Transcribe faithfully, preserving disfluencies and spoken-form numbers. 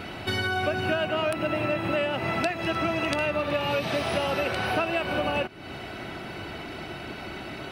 But Shergar in the lead and clear. Leicester cruising home on the Orange Derby. Coming up to the line.